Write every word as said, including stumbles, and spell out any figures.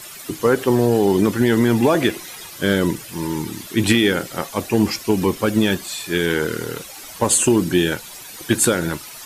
Поэтому, например, в Минблаге идея о том, чтобы поднять пособие специально